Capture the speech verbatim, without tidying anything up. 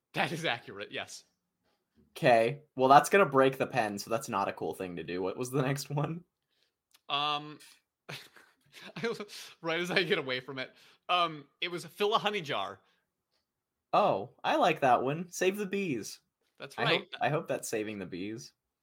That is accurate, yes. Okay, well, that's going to break the pen, so that's not a cool thing to do. What was the next one? Um, right as I get away from it, um, it was fill a honey jar. Oh, I like that one. Save the bees. That's right. I hope, I hope that's saving the bees.